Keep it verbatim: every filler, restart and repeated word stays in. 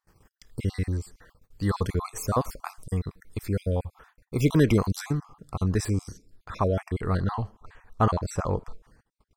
is the audio itself. I think if you're if you're going to do it on Zoom, um, this is how I do it right now. I know the setup.